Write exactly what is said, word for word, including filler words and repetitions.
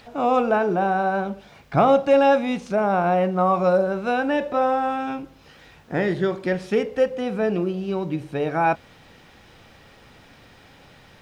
Oh là là, quand elle a vu ça, elle n'en revenait pas. Un jour qu'elle s'était évanouie, on dut faire appel.